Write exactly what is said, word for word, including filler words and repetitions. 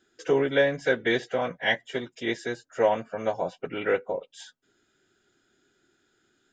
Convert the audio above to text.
The storylines are based on actual cases drawn from the hospital records.